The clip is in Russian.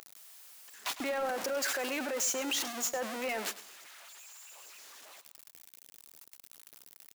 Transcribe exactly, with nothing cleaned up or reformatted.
Белая трость калибра семь шестьдесят два.